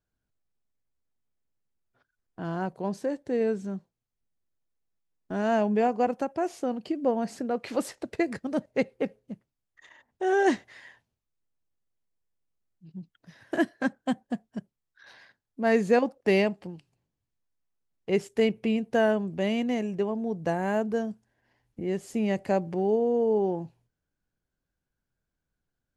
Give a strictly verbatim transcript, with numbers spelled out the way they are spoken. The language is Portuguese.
Ah, com certeza. Ah, o meu agora tá passando. Que bom, é sinal que você tá pegando ele. Mas é o tempo. Esse tempinho também, né? Ele deu uma mudada e assim, acabou.